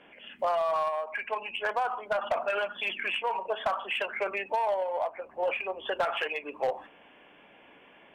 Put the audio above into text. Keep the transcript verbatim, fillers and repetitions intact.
თვითონ იჭრება წინა პრევენციისთვის, რომ უკვე საფრთხის შემცველი იყო, ამ შემთხვევაში რომ ისე დარჩენილიყო.